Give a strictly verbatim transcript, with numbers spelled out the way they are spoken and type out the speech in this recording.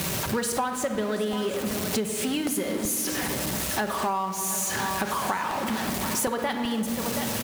responsibility diffuses across a crowd. So what that means